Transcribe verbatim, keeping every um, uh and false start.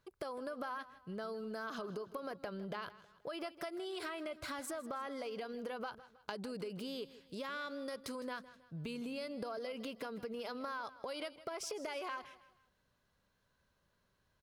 ꯇꯧꯅꯕ ꯅꯧꯅ ꯍꯧꯗꯣꯛꯄ ꯃꯇꯝꯗ ꯑꯣꯏꯔꯛꯀꯅꯤ ꯍꯥꯏꯅ ꯊꯥꯖꯕ ꯂꯩꯔꯝꯗ꯭ꯔꯕ ꯑꯗꯨꯗꯒꯤ ꯌꯥꯝꯅ ꯊꯨꯅ ꯕꯤꯂꯤꯌꯟ ꯗꯣꯂꯔꯒꯤ ꯀꯝꯄꯅꯤ ꯑꯃ ꯑꯣꯏꯔꯛꯄ ꯑꯁꯤꯗ ꯑꯩꯍꯥꯛ